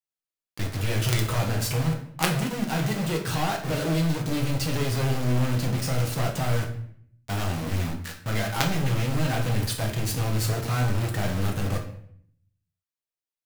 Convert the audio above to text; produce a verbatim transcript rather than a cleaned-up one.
Did you actually get caught in that storm? I didn't. I didn't get caught, but we ended up leaving two days later than we wanted to because I had a flat tire. Oh man! Like I, I'm in New England. I've been expecting snow this whole time, and we've got nothing but